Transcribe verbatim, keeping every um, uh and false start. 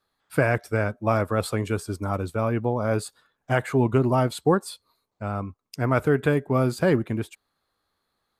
fact that live wrestling just is not as valuable as actual good live sports. Um, and my third take was, hey, we can just